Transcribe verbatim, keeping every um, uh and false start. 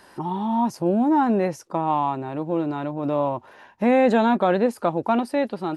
ああ、そうなんですか。なるほどなるほど。へえ、じゃあなんかあれですか、他の生徒さん